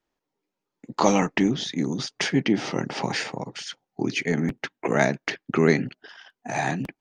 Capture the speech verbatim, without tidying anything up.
Color tubes use three different phosphors, which emit red, green, and